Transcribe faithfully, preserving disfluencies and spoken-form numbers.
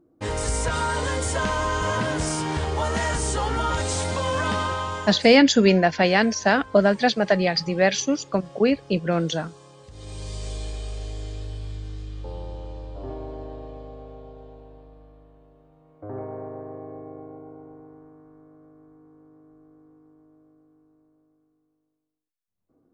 Es feien sovint de faiança o d'altres materials diversos com cuir i bronze.